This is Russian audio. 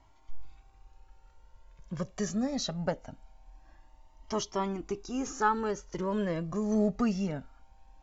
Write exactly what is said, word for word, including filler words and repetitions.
вот ты знаешь об этом то что они такие самые стремные глупые